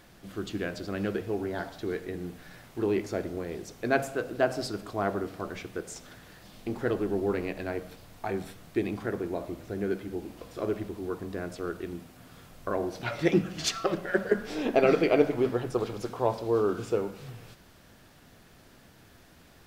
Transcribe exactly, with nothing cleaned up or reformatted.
for two dances, and I know that he'll react to it in really exciting ways. And that's the, that's the sort of collaborative partnership that's incredibly rewarding, and I've, I've been incredibly lucky, because I know that people, other people who work in dance are, in, are always fighting with each other, and I don't think, I don't think we've ever had so much of it's a cross word, so.